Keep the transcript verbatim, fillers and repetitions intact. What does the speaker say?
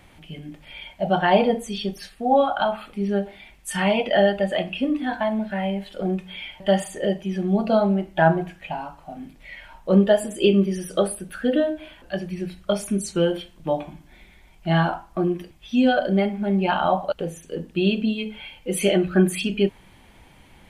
Kind. Er bereitet sich jetzt vor auf diese Zeit, äh, dass ein Kind heranreift und dass äh, diese Mutter mit, damit klarkommt. Und das ist eben dieses erste Drittel, also diese ersten zwölf Wochen. Ja, und hier nennt man ja auch, das Baby ist ja im Prinzip jetzt